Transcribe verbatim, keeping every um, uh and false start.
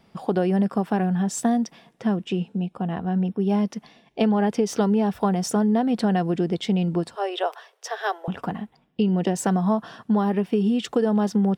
خدایان کافران هستند توجیه می کند و می گوید امارت اسلامی افغانستان نمیتونه وجود چنین بت‌هایی را تحمل کند. این مجسمه ها معرفی هیچ کدام از